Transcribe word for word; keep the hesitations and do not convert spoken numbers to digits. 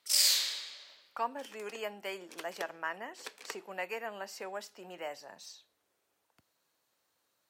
Com es riurien d'ell les germanes si conegueren les seues timideses!